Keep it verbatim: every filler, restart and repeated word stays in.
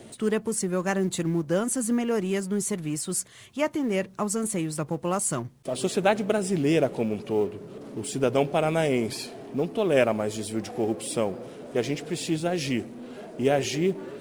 é possível garantir mudanças e melhorias nos serviços e atender aos anseios da população. A sociedade brasileira como um todo, o cidadão paranaense, não tolera mais desvio de corrupção e a gente precisa agir. E agir